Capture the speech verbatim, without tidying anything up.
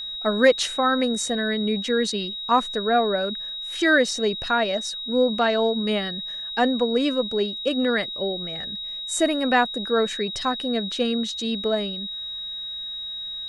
a rich farming center in New Jersey, off the railroad, furiously pious, ruled by old men, unbelievably ignorant old men, sitting about the grocery talking of James G. Blaine.